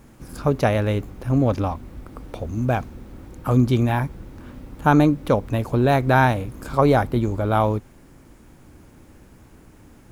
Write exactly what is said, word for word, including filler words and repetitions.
เข้าใจอะไรทั้งหมดหรอกผมแบบเอาจริงๆนะถ้าแม่งจบในคนแรกได้เขาอยากจะอยู่กับเรา